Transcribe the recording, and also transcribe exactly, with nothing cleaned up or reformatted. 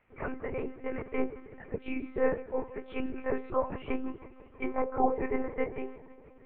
Company Limited, a producer for the Jingo slot machine, is headquartered in the city.